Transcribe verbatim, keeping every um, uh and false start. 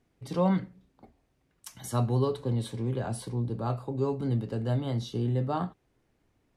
რომ საბოლოოდ თქვენი სურვილი ასრულდება. აქ ხო გეუბნებით ადამიანს შეიძლება